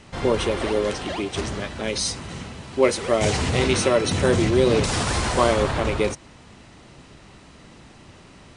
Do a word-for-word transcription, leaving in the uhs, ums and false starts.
Of course, you have to go rescue Peach. Isn't that nice? What a surprise. And he started as Kirby, really. Mario kind of gets